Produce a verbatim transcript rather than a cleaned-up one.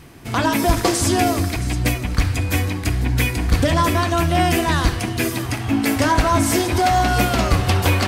A la percusión de la mano negra, Carboncito.